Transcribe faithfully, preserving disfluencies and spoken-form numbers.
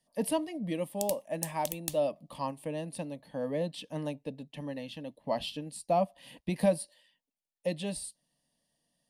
it's something beautiful, and having the confidence and the courage and like the determination to question stuff, because it just